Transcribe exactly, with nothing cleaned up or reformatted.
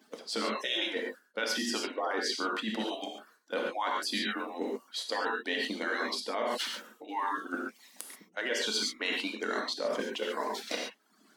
So, a best piece of advice for people that want to start baking their own stuff, or I guess just making their own stuff in general.